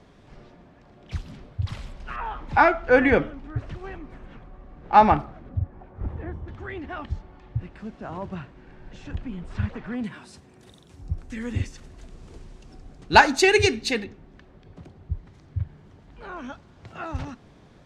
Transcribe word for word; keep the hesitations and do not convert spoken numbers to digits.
Aa, ölüyorum. Aman. La içeri gir içeri.